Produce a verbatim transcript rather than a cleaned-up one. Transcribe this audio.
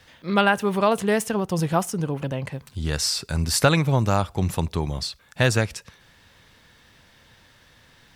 Maar laten we vooral eens luisteren wat onze gasten erover denken. Yes, en de stelling van vandaag komt van Thomas. Hij zegt...